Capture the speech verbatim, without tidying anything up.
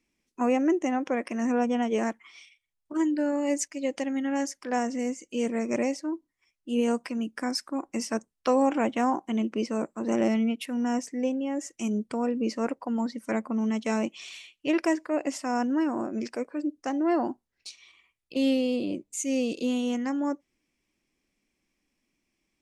Obviamente no, para que no se lo vayan a llevar. Cuando es que yo termino las clases y regreso y veo que mi casco está todo rayado en el visor, o sea, le habían hecho unas líneas en todo el visor como si fuera con una llave. Y el casco estaba nuevo, el casco está nuevo. Y sí, y en la moto